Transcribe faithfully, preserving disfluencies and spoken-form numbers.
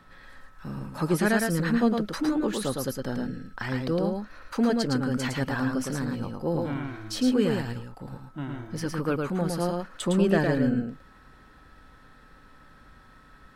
어, 거기 살았으면 한 번도 품어볼 수 없었던 알도 품었지만 그건 자기가 나간 것은 아니었고 음. 친구의 알이었고 음. 그래서 그걸 품어서 종이 다른